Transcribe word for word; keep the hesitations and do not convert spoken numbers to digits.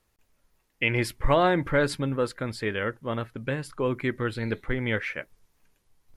In his prime Pressman was considered one of the best goalkeepers in the Premiership.